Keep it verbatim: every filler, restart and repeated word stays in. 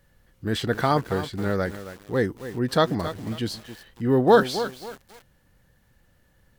Mission accomplished. And they're like, wait, what are you talking about? You just, you were worse.